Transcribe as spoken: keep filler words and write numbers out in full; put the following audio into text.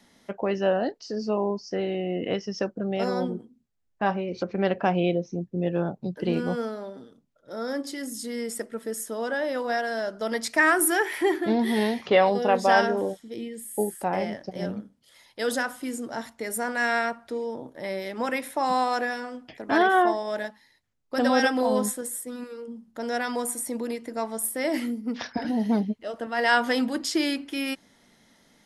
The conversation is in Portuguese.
coisa antes ou você, esse é seu primeiro An- carreira, sua primeira carreira, assim, primeiro emprego? não, antes de ser professora, eu era dona de casa. Uhum, que é um Eu já trabalho full fiz, time é, também. eu, eu já fiz artesanato, é, morei fora, trabalhei Ah, fora. você Quando eu era morou onde? moça, assim, quando eu era moça, assim, bonita igual você, eu trabalhava em boutique.